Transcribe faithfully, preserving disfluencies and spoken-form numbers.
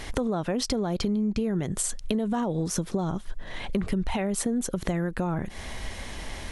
The lovers delight in endearments, in avowals of love, in comparisons of their regard.